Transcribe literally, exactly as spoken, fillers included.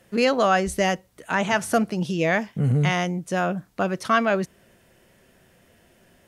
realized that I have something here. Mm-hmm. And uh, by the time I was